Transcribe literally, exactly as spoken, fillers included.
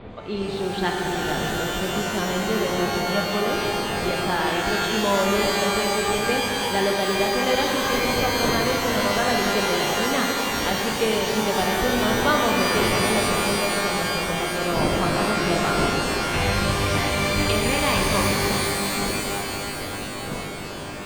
y sus necesidades. Precisamente desde este miércoles y hasta el próximo lunes trece de septiembre, la localidad tendrá sus fiestas patronales en honor a la Virgen de la Espina. Así que, si te parece, nos vamos a decir también las secciones con nuestro compañero Juan Carlos Sierra. Herrera en Comas.